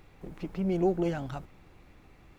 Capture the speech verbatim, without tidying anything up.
พี่พี่มีลูกหรือยังครับ